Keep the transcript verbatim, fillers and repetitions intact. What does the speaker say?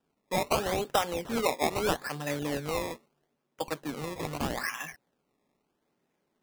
แล้วตอนนี้ที่บอกว่าไม่อยากทำอะไรเลยนี่ปกตินี่ทำอะไรอะคะ